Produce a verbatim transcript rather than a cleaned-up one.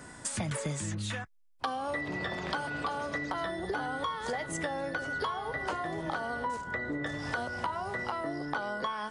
senses. Oh, oh, oh, oh, oh, let's go. Oh, oh, oh, oh, oh, oh, oh.